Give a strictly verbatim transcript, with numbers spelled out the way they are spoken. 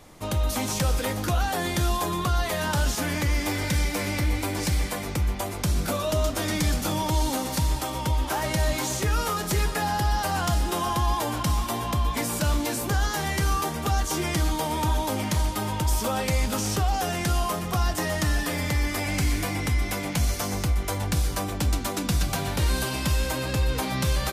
Течет рекою моя жизнь, годы идут, а я ищу тебя одну, и сам не знаю почему, своей душою поделись.